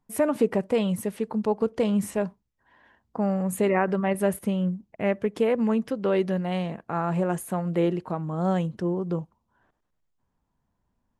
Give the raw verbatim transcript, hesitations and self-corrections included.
Você não fica tensa? Eu fico um pouco tensa com um seriado, mas assim, é porque é muito doido, né? A relação dele com a mãe, tudo.